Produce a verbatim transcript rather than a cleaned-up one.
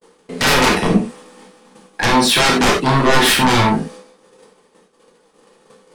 Answer the Englishman.